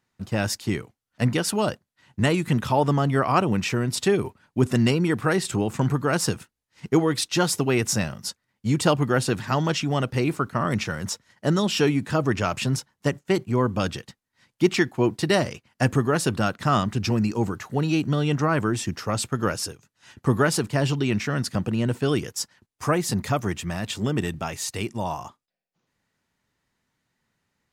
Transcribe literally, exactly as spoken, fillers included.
Podcast queue. And guess what? Now you can call them on your auto insurance too with the Name Your Price tool from Progressive. It works just the way it sounds. You tell Progressive how much you want to pay for car insurance, and they'll show you coverage options that fit your budget. Get your quote today at Progressive dot com to join the over twenty-eight million drivers who trust Progressive. Progressive Casualty Insurance Company and Affiliates. Price and coverage match limited by state law.